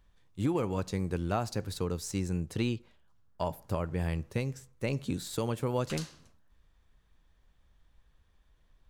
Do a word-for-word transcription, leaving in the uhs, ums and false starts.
You are watching the last episode of season three of Thought Behind Things. Thank you so much for watching.